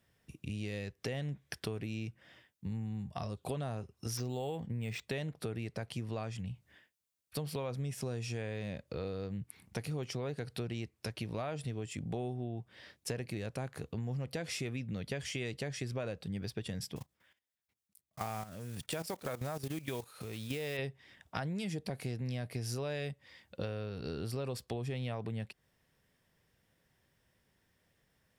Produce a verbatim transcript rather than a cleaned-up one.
je ten, ktorý mm, ale koná zlo, než ten, ktorý je taký vlažný. V tom slova zmysle, že um, takého človeka, ktorý je taký vlážny voči Bohu, cerkvi a tak, možno ťažšie vidno, ťažšie, ťažšie zbadať to nebezpečenstvo. A častokrát v nás v ľuďoch je, a nie že také nejaké zlé, uh, zlé rozpoloženie alebo nejaké